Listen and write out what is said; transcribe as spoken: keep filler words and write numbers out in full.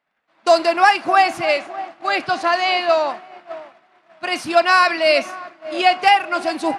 donde no hay jueces puestos a dedo, presionables y eternos en sus